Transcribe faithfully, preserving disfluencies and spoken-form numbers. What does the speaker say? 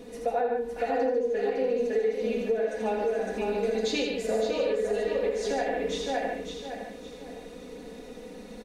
But I, but I always believe that if you work hard for something, you can achieve. So I thought it was a little bit strange. strange.